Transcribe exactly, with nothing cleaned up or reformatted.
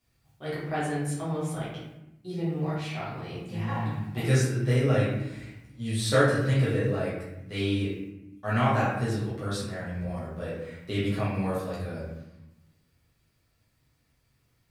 like, a presence almost, like, even more strongly. Mhm, because they, like you start to think of it like they are not that physical person there anymore, but they become more of like a